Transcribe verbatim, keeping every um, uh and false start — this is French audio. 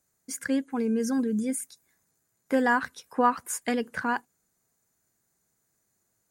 Enregistré pour les maisons de disques Telarc, Quartz, Elektra.